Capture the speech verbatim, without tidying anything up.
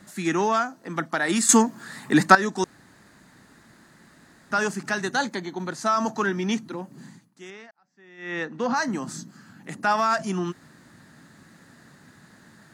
Figueroa en Valparaíso, el estadio, el estadio fiscal de Talca, que conversábamos con el ministro, que hace dos años estaba inundado.